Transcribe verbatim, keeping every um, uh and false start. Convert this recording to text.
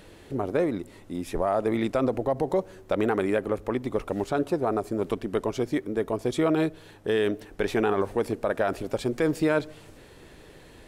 más débil y se va debilitando poco a poco, también a medida que los políticos como Sánchez van haciendo todo tipo de concesiones, eh, presionan a los jueces para que hagan ciertas sentencias.